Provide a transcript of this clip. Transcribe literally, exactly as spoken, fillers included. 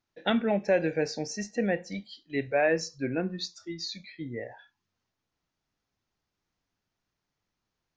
implanta de façon systématique les bases de l'industrie sucrière.